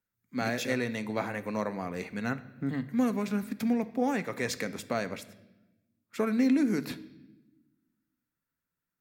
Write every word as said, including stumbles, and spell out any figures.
mä Itse. elin niinku vähän niinku normaali ihminen. Mm-hmm. Mä olin vaan silleen, vittu mulla loppuu aika kesken tästä päivästä. Se oli niin lyhyt.